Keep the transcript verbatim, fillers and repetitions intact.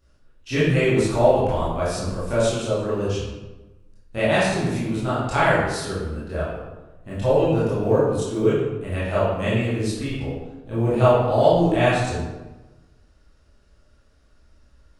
Jinpei was called upon by some professors of religion. They asked him if he was not tired of serving the devil, and told him that the Lord was good and had helped many of his people, and would help all who asked him.